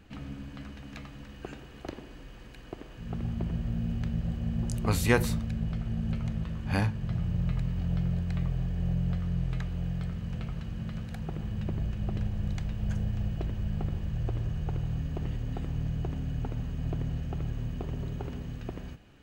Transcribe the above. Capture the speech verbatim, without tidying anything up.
Was ist jetzt? Hä?